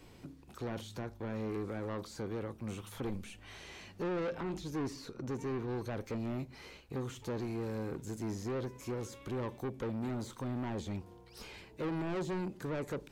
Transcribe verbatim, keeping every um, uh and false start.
claro está que vai, vai logo saber ao que nos referimos. Uh, antes disso, de divulgar quem é, eu gostaria de dizer que ele se preocupa imenso com a imagem. A imagem que vai captar